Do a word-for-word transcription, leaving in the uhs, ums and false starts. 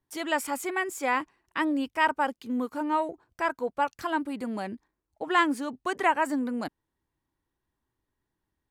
जेब्ला सासे मानसिया आंनि कार पार्किं मोखाङाव कारखौ पार्क खालामफैदोंमोन, अब्ला आं जोबोद रागा जोंदोंमोन!